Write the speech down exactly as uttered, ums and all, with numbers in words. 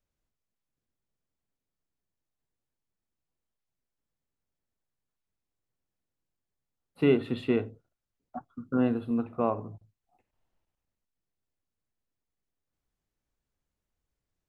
Sì, sì, sì, assolutamente sono d'accordo.